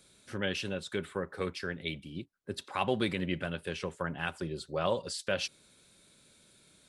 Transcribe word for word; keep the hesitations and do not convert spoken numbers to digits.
information that's good for a coach or an A D. That's probably going to be beneficial for an athlete as well, especially